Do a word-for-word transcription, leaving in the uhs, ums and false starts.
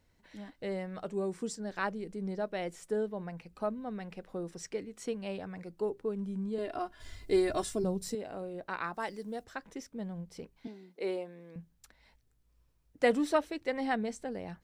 Ja. Øhm, og du har jo fuldstændig ret i, at det netop er et sted, hvor man kan komme, og man kan prøve forskellige ting af, og man kan gå på en linje, og øh, også få lov til at, øh, at arbejde lidt mere praktisk med nogle ting. Mm. Øhm, da du så fik denne her mesterlærer,